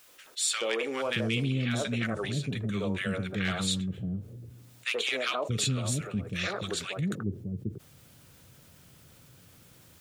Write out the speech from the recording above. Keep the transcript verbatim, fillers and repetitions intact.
So anyone that maybe hasn't had a reason to go there in the past, they can't help themselves. They're like, that looks like